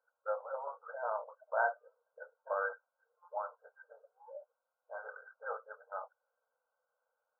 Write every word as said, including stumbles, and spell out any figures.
the level of ground was flattened as far as one could see, and it was still giving up.